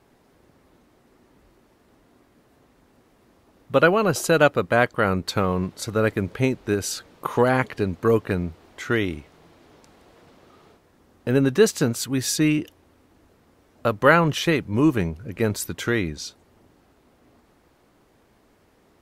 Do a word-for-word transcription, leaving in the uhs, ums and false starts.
But I want to set up a background tone so that I can paint this cracked and broken tree. And in the distance we see a brown shape moving against the trees.